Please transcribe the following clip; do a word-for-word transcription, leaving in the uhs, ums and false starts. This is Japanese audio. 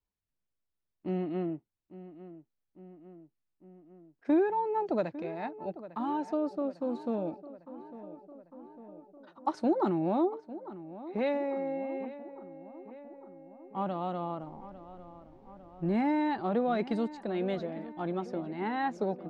うんうん。うんうん。うんうん。うんうん。空論なんとかだっけお、ああ、そうそうそうそう。あ、そうなの？へえ。あらあらあら。ねえ、あれはエキゾチックなイメージありますよね。すごく